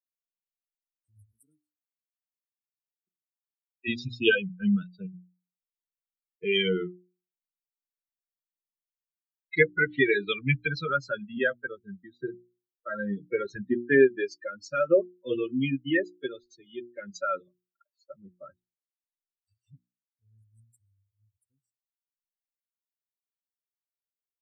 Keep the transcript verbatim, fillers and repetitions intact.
Sí, sí, sí, hay, hay más. Hay más. Eh, ¿Qué prefieres? ¿Dormir tres horas al día pero sentirse para, pero sentirte descansado o dormir diez pero seguir cansado? Está muy fácil.